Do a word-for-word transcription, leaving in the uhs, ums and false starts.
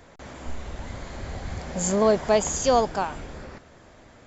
злой поселка